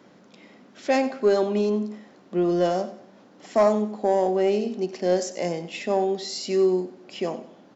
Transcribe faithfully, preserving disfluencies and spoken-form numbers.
Frank Wilmin Brewer, Fang Kuo Wei Nicholas and Cheong Siew Keong.